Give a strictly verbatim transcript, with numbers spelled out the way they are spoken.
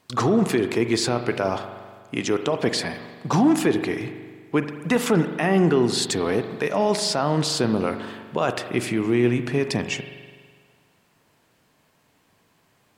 घूम फिर के घिसा पिटा ये जो टॉपिक्स हैं, घूम फिर के with different angles to it, they all sound similar, but if you really pay attention,